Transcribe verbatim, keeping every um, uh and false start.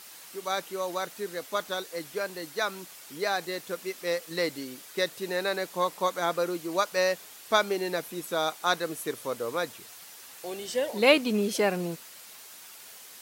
cuɓaki o wartirde potal e jonde jam yaade to ɓiɓɓe leydi. Kettine nane ko hokkoɓe habaruji woɓɓe pammini Nafisa Adam Sirfodo majju. Leydi Niger ni